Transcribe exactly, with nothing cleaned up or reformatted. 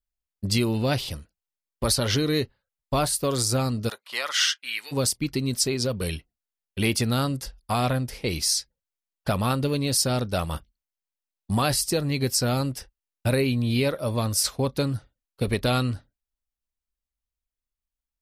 Дилвахен, пассажиры пастор Зандер Керш и его воспитанница Изабель, лейтенант Арент Хейс, командование Саардама, мастер-негациант Рейньер Ван Схотен, капитан